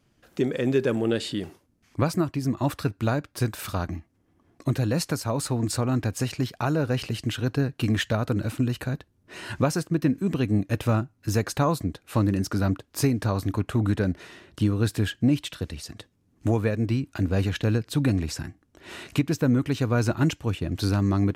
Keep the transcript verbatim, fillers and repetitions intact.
dem Ende der Monarchie. Was nach diesem Auftritt bleibt, sind Fragen. Unterlässt das Haus Hohenzollern tatsächlich alle rechtlichen Schritte gegen Staat und Öffentlichkeit? Was ist mit den übrigen etwa sechstausend von den insgesamt zehntausend Kulturgütern, die juristisch nicht strittig sind? Wo werden die an welcher Stelle zugänglich sein? Gibt es da möglicherweise Ansprüche im Zusammenhang mit